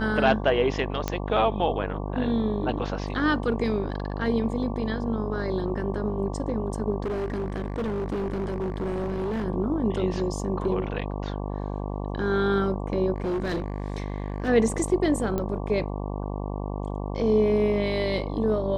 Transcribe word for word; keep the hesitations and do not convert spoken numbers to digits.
trata y ahí dice no sé cómo, bueno, mm. una cosa así. Ah, porque ahí en Filipinas no bailan, cantan mucho, tienen mucha cultura de cantar, pero no tienen tanta cultura de bailar, ¿no? Entonces es entiende. Correcto. Ah, ok, ok, vale. A ver, es que estoy pensando porque eh, luego